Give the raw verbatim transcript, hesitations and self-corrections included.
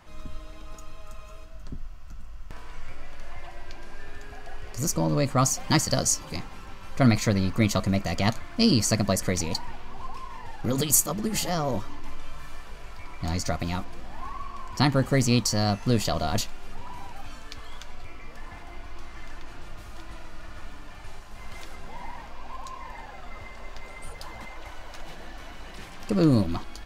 Does this go all the way across? Nice, it does. Okay. Trying to make sure the green shell can make that gap. Hey, second place, Crazy eight. Release the blue shell! Now he's dropping out. Time for a Crazy eight uh, blue shell dodge. Kaboom!